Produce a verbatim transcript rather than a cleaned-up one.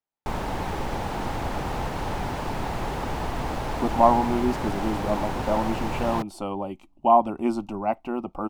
with Marvel movies, because it is run like a television show, and so like while there is a director, the person